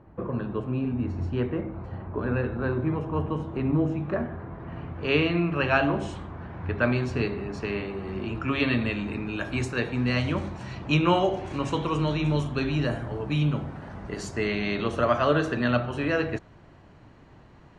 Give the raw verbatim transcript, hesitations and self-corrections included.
Con el dos mil diecisiete redujimos costos en música, en regalos, que también se, se incluyen en, el, en la fiesta de fin de año, y no, nosotros no dimos bebida o vino. Este, los trabajadores tenían la posibilidad de que